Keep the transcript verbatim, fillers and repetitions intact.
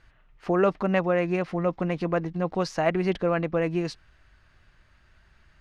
Follow up करने पड़ेगी। Follow up करने के बाद इतनों को साइट विजिट करवानी पड़ेगी।